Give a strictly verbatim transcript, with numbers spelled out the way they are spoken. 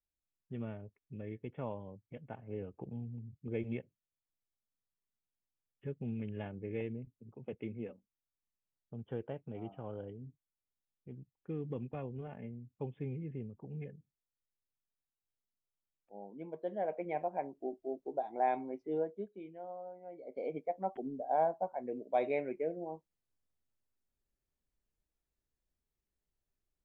Nhưng mà mấy cái trò hiện tại bây giờ cũng gây nghiện. Trước mình làm về game ấy mình cũng phải tìm hiểu, xong chơi test mấy cái À, trò đấy. Cứ bấm qua bấm lại không suy nghĩ gì mà cũng nghiện. ồ, nhưng mà tính ra là cái nhà phát hành của của của bạn làm ngày xưa trước khi nó, nó giải thể thì chắc nó cũng đã phát hành được một vài game rồi chứ đúng không?